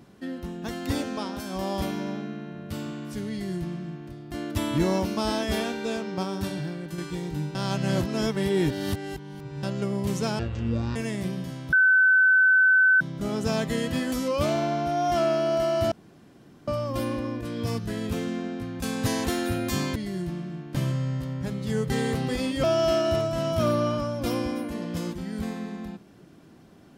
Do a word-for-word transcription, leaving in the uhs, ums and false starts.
I give my all to you. You're my end and my beginning. I never meet, I lose, I'm winning. Cause I give you all of me, you, and you give me all.